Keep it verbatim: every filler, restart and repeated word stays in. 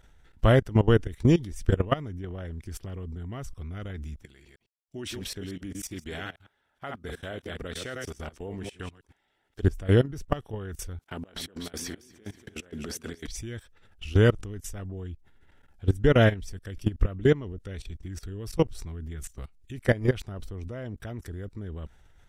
Поэтому в этой книге сперва надеваем кислородную маску на родителей. Учимся любить себя, отдыхать, обращаться за помощью. Перестаем беспокоиться обо всем на свете, бежать быстрее всех, жертвовать собой. Разбираемся, какие проблемы вы тащите из своего собственного детства. И, конечно, обсуждаем конкретные вопросы.